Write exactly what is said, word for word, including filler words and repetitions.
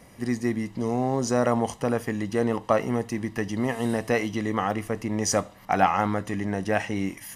ندرس دي بيتنو زار مختلف اللجان القائمة بتجميع النتائج لمعرفة النسب العامة للنجاح